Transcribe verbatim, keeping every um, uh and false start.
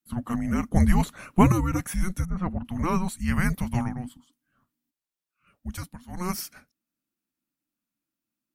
su caminar con Dios van a haber accidentes desafortunados y eventos dolorosos. Muchas personas